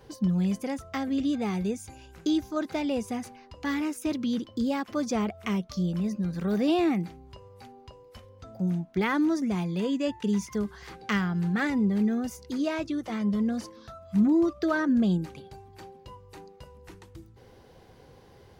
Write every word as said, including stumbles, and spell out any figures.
nuestras habilidades y fortalezas para servir y apoyar a quienes nos rodean. Cumplamos la ley de Cristo amándonos y ayudándonos mutuamente.